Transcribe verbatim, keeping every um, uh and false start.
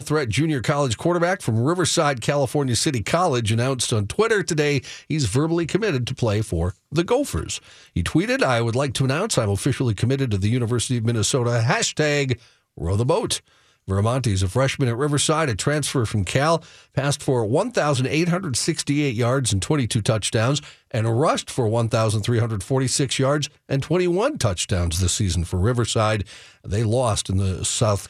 threat junior college quarterback from Riverside, California City College, announced on Twitter today he's verbally committed to play for the Gophers. He tweeted, "I would like to announce I'm officially committed to the University of Minnesota. Hashtag row the boat." Vermonte is a freshman at Riverside, a transfer from Cal, passed for one thousand eight hundred sixty-eight yards and twenty-two touchdowns, and rushed for one thousand three hundred forty-six yards and twenty-one touchdowns this season for Riverside. They lost in the South